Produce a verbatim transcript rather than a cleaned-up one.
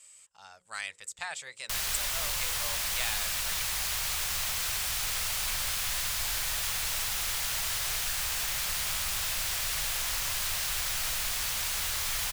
uh, Ryan Fitzpatrick, and then it's like, oh, okay, well, yeah.